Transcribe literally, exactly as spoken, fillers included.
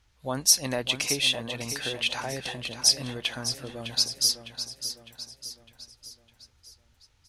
Once in education, it encouraged high attendance in return for bonuses.